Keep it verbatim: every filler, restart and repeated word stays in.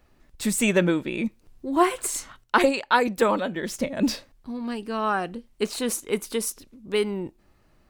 to see the movie. What? I I don't understand. Oh my god. It's just it's just been